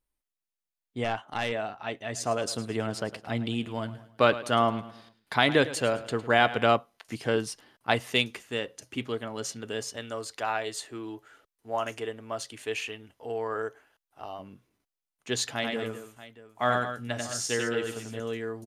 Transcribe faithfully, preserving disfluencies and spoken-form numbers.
Yeah, I uh, I I saw that some video and I was like, I need one. But um, kind of to to wrap it up because I think that people are gonna listen to this and those guys who want to get into musky fishing or um, just kind of aren't necessarily familiar